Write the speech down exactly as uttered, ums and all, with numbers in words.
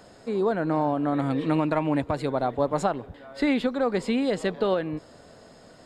Y bueno, no, no, no, no encontramos un espacio para poder pasarlo. Sí, yo creo que sí, excepto en...